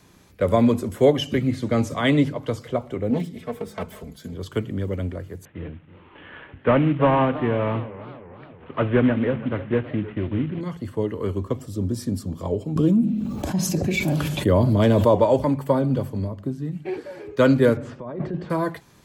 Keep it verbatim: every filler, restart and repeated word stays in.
Da waren wir uns im Vorgespräch nicht so ganz einig, ob das klappt oder nicht. Ich hoffe, es hat funktioniert. Das könnt ihr mir aber dann gleich erzählen. Dann war der, also wir haben ja am ersten Tag sehr viel Theorie gemacht. Ich wollte eure Köpfe so ein bisschen zum Rauchen bringen. Hast du geschafft. Ja, meiner war aber auch am Qualmen, davon mal abgesehen. Dann der zweite Tag,